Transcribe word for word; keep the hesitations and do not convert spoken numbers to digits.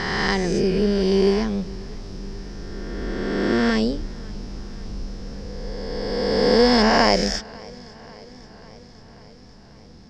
เลี้ยงไหม